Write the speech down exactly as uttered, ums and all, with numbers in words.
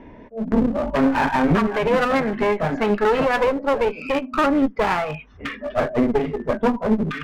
Anteriormente se incluía dentro de G. conicae.